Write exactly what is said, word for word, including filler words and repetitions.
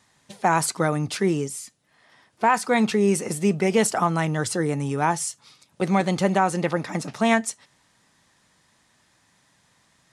Fast-Growing Trees. Fast-Growing Trees is the biggest online nursery in the U S with more than ten thousand different kinds of plants